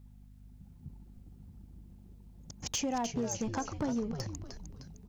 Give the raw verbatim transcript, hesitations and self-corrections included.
Вчера песня как поют.